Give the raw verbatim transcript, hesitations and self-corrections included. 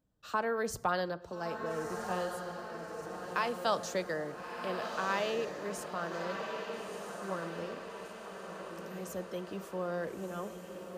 how to respond in a polite way, because I felt triggered, and I responded warmly. I said, thank you for, you know,